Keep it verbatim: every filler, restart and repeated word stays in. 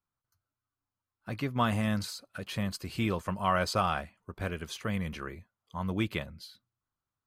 I give my hands a chance to heal from R S I, repetitive strain injury, on the weekends.